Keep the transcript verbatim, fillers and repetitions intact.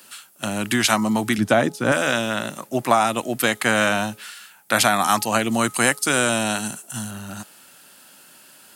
uh, duurzame mobiliteit. Hè, uh, opladen, opwekken. Daar zijn een aantal hele mooie projecten uh,